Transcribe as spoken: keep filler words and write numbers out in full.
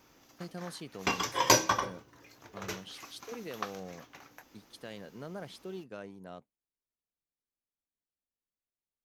対楽しいと思うんですよ。うん。あの、ひ一人でも行きたいな、なんなら一人がいいな